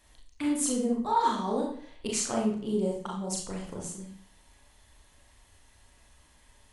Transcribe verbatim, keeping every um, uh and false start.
"Answer them all!" exclaimed Edith, almost breathlessly.